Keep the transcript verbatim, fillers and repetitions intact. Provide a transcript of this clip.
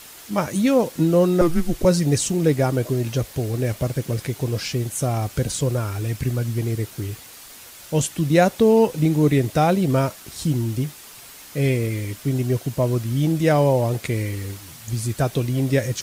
Ma io non avevo quasi nessun legame con il Giappone, a parte qualche conoscenza personale prima di venire qui. Ho studiato lingue orientali, ma hindi, e quindi mi occupavo di India, ho anche visitato l'India e